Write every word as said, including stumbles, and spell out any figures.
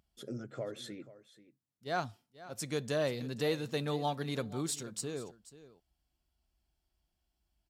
in the car seat. Yeah, that's a good day. And the day that they no longer need a booster, too.